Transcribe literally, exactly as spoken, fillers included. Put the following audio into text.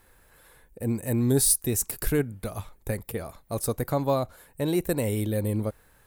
en, en mystisk krydda, tänker jag. Alltså att det kan vara en liten alien invasion.